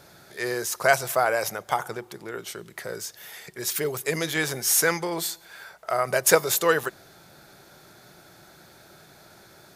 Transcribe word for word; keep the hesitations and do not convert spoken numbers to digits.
is classified as an apocalyptic literature because it is filled with images and symbols um, that tell the story of